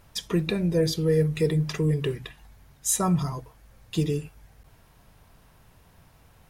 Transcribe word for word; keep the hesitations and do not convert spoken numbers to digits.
Let's pretend there's a way of getting through into it. Somehow, Kitty.